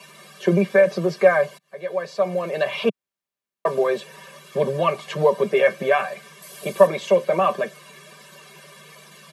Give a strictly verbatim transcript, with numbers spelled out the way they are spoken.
To be fair to this guy, I get why someone in a hate boys would want to work with the F B I. He probably sought them out like